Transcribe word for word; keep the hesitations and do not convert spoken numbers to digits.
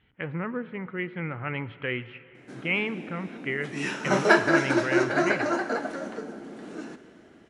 As numbers increase in the hunting stage, game becomes scarce and more hunting grounds are needed.